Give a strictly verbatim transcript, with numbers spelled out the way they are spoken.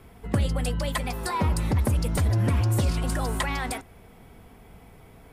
Wait when they waving that flag, I take it to the max and go round.